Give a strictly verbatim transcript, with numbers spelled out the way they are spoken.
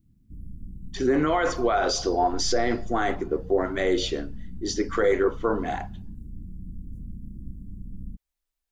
To the northwest, along the same flank of the formation, is the crater Fermat.